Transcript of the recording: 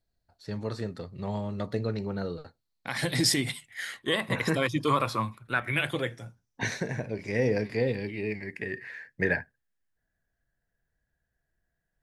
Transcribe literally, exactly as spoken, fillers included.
Cien por ciento. No, no tengo ninguna duda. Ah, sí, Eh, esta vez sí tuvo razón. La primera es correcta. Ok, ok, ok, ok. Mira,